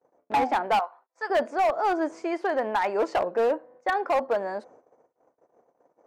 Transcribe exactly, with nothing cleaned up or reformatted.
没想到这个只有二十七岁的奶油小哥江口本人